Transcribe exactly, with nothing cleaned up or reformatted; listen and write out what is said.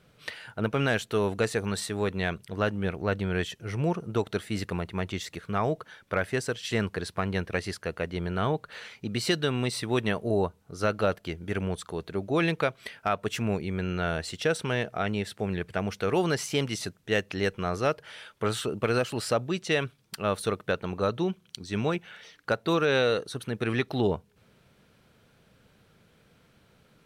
Напоминаю, что в гостях у нас сегодня Владимир Владимирович Жмур, доктор физико-математических наук, профессор, член-корреспондент Российской академии наук. И беседуем мы сегодня о загадке Бермудского треугольника. А почему именно сейчас мы о ней вспомнили? Потому что ровно семьдесят пять лет назад произошло событие в сорок пятом году, зимой, которое, собственно, и привлекло